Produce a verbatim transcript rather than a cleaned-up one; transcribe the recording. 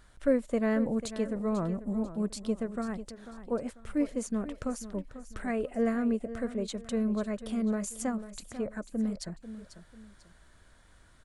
Prove that I am altogether wrong or altogether right, or if proof is not possible, pray allow me the privilege of doing what I can myself to clear up the matter.